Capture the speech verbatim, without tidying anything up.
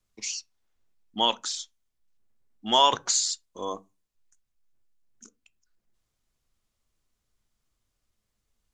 ماركس. ماركس اه